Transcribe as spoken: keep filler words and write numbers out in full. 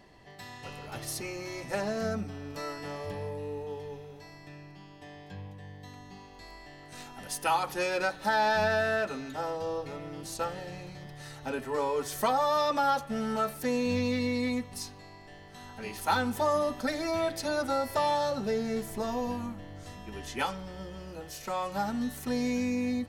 whether I see him or no. And I started ahead and held in sight, and it rose from at my feet, and he ran full clear to the valley floor. He was young and strong and fleet.